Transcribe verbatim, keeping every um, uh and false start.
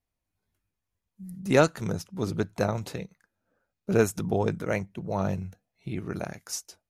The alchemist was a bit doubting, but as the boy drank the wine, he relaxed.